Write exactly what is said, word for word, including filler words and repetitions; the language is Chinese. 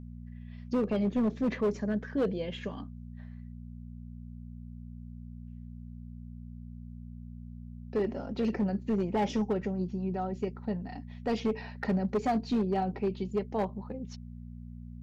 就我感觉这种复仇桥段特别爽。对的，就是可能自己在生活中已经遇到一些困难，但是可能不像剧一样可以直接报复回去。